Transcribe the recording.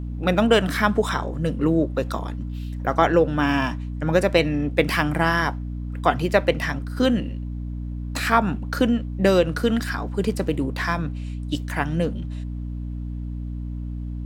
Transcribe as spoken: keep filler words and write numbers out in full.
มันต้องเดินข้ามภูเขาหนึ่งลูกไปก่อนแล้วก็ลงมาแล้วมันก็จะเป็นเป็นทางราบก่อนที่จะเป็นทางขึ้นถ้ำขึ้นเดินขึ้นเขาเพื่อที่จะไปดูถ้ำอีกครั้งหนึ่ง